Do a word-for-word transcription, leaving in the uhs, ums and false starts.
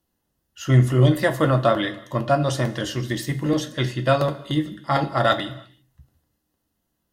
Su influencia fue notable, contándose entre sus discípulos el citado Ibn al-Arabi.